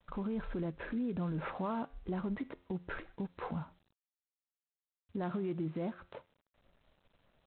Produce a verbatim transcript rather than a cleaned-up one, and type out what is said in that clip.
Courir sous la pluie et dans le froid la rebute au plus haut point. La rue est déserte.